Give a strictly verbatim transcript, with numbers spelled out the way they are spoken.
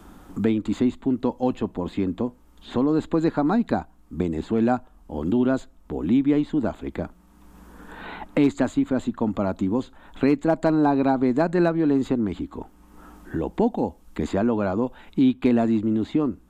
veintiséis punto ocho por ciento, solo después de Jamaica, Venezuela, Honduras, Bolivia y Sudáfrica. Estas cifras y comparativos retratan la gravedad de la violencia en México, lo poco que se ha logrado y que la disminución